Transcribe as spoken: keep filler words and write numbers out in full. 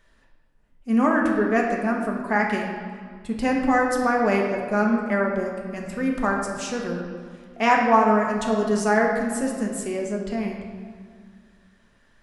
In order to prevent the gum from cracking, to ten parts by weight of gum arabic and three parts of sugar, add water until the desired consistency is obtained.